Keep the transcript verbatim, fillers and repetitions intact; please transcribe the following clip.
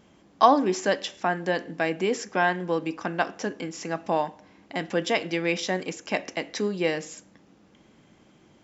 all research funded by this grant will be conducted in Singapore and project duration is capped at two years